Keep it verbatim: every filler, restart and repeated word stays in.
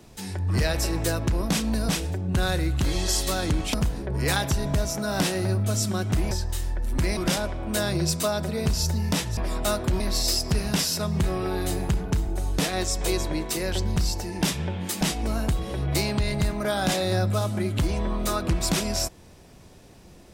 Я тебя помню, на реке свою, я тебя знаю, посмотри, вместе аккуратно из-под ресниц, а вместе со мной, без безмятежности, именем рая, вопреки многим смыслам.